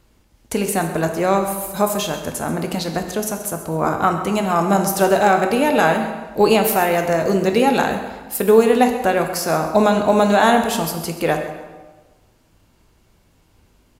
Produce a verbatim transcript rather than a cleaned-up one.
Till exempel att jag har försökt att säga, men det kanske är bättre att satsa på antingen ha mönstrade överdelar och enfärgade underdelar. För då är det lättare också, om man, om man nu är en person som tycker att